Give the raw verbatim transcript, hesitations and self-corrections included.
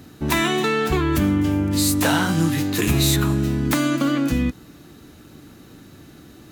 стану вітришком.